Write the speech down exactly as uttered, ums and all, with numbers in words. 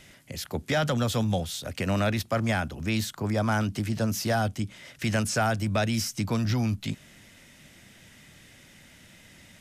È scoppiata una sommossa che non ha risparmiato vescovi, amanti, fidanzati, fidanzati, baristi, congiunti.